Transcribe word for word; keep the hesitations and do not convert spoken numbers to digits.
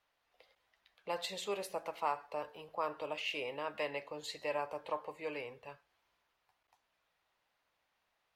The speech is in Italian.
La censura è stata fatta in quanto la scena venne considerata troppo violenta.